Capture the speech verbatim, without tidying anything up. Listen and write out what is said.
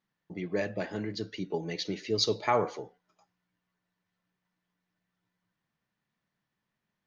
will be read by hundreds of people makes me feel so powerful.